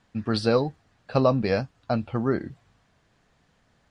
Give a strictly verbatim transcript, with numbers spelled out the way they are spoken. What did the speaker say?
in Brazil, Colombia and Peru.